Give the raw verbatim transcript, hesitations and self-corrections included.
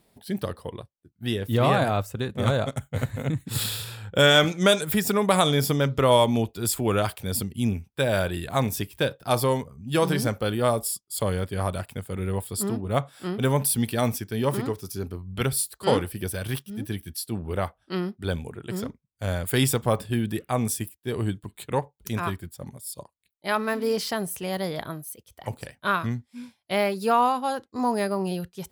också inte har kollat. Vi är fler. Ja, ja absolut. Ja, ja. Men finns det någon behandling som är bra mot svårare akne som inte är i ansiktet? Alltså jag till mm. exempel, jag sa ju att jag hade akne för och det var ofta mm. stora. Mm. Men det var inte så mycket i ansiktet. Jag fick mm. ofta till exempel bröstkorg mm. fick jag säga riktigt, mm. riktigt stora mm. blämmor liksom. Mm. För jag gissar på att hud i ansikte och hud på kropp är inte ja. riktigt samma sak. Ja, men vi är känsligare i ansiktet. Okej. Okay. Ja. Mm. Jag har många gånger gjort jätte